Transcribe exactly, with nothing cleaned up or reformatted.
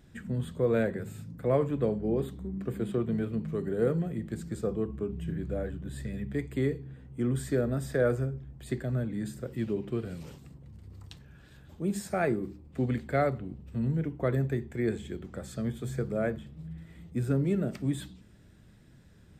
com os colegas Cláudio Dal Bosco, professor do mesmo programa e pesquisador de produtividade do C N P Q, e Luciana César, psicanalista e doutoranda. O ensaio, publicado no número quarenta e três de Educação e Sociedade, examina o